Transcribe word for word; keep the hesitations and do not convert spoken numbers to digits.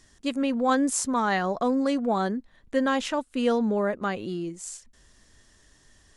Give me one smile, only one, then I shall feel more at my ease.